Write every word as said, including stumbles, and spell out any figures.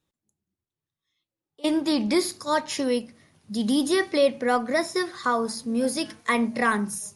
In the discotwick, the D J played progressive house music and trance.